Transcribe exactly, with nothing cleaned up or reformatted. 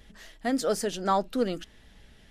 Antes, ou seja, na altura em que